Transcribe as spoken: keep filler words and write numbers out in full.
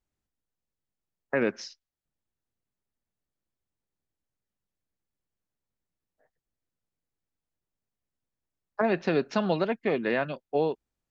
Evet. Evet, evet, tam olarak öyle. Yani o